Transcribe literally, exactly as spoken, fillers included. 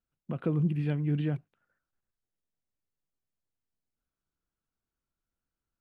Bakalım, gideceğim, göreceğim.